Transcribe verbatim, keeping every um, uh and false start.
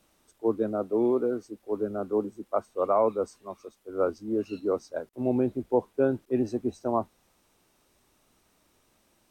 as coordenadoras e coordenadores de pastoral das nossas prelazias e dioceses. Um momento importante, eles é que estão à